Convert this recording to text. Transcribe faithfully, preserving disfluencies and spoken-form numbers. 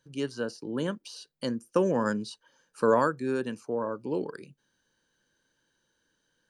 gives us limps and thorns for our good and for our glory.